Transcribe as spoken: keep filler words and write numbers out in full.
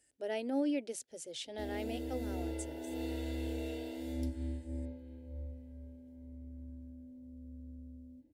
But I know your disposition, and I make allowances.